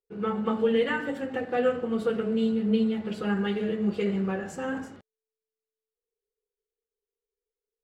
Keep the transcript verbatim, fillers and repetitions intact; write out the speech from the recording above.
más, más vulnerables frente al calor, como son los niños, niñas, personas mayores, mujeres embarazadas.